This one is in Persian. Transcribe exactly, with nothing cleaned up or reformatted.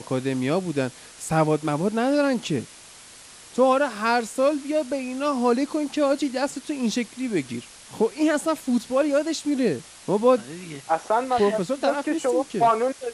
آکادمیا بودن، سواد مواد ندارن که. تو آره هر سال بیا به اینا حاله کن که آجی دست تو این شکلی بگیر. خب این اصلا فوتبال یادش میره. ما با اصلا پروفسور طرف نیستیم که.